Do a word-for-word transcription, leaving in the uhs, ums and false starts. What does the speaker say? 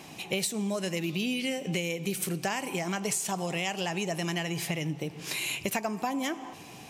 Es un modo de vivir, de disfrutar y además de saborear la vida de manera diferente. Esta campaña